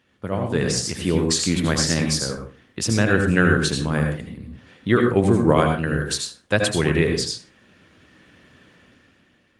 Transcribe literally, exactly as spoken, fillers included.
But all this, if you'll excuse my saying so, is a matter of nerves in my opinion. You're overwrought nerves. That's what it is.